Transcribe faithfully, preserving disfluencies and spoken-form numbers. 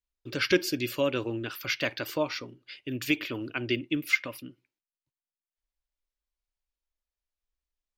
Ich unterstütze die Forderung nach verstärkter Forschung, Entwicklung an den Impfstoffen.